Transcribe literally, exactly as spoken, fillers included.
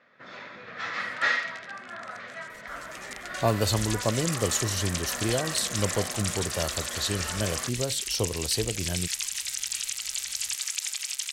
El desenvolupament dels usos industrials no pot comportar afectacions negatives sobre la seva dinàmica.